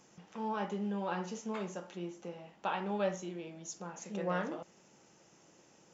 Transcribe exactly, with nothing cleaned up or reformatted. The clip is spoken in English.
oh I didn't know I just know it's a place there but I know where is it already Wisma second level